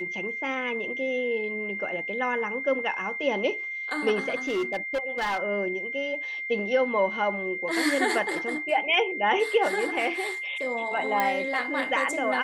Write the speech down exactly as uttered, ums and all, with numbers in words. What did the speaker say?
tránh xa những cái, gọi là, cái lo lắng cơm gạo áo tiền ấy. Ờ, Mình ờ, sẽ ờ, chỉ ờ. tập trung vào, ừ, những cái tình yêu màu hồng của các nhân vật ở trong truyện ấy. Đấy, kiểu như thế, Trời gọi là, ơi, sẽ lãng thư mạn quá giãn chừng đầu nào. óc.